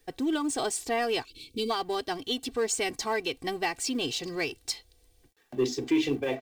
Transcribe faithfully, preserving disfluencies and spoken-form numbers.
Patulong sa Australia, umabot ang eighty percent target ng vaccination rate. There's sufficient vaccine